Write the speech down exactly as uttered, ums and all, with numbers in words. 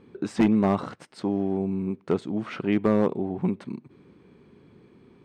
Sinn macht, zum das aufschreiben und